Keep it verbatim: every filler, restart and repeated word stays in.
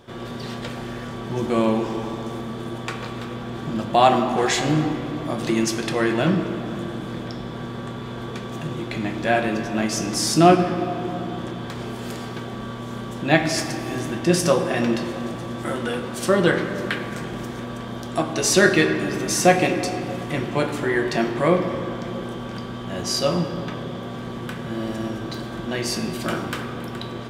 We'll go in the bottom portion of the inspiratory limb. And you connect that in nice and snug. Next is the distal end, or the further up the circuit is the second input for your temp probe, as so, and nice and firm.